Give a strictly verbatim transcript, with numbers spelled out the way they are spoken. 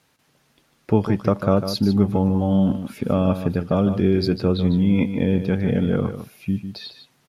Pour Rita Katz, le gouvernement fédéral des États-Unis est derrière leur fuite.